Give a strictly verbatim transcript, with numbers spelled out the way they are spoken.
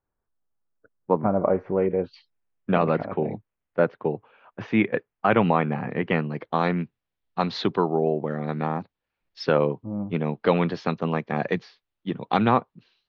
Well, kind of isolated, no, um, that's kind of thing. cool. That's cool. See, I I don't mind that. Again, like I'm I'm super rural where I'm at. So, Mm, you know, going to something like that, it's, you know, I'm not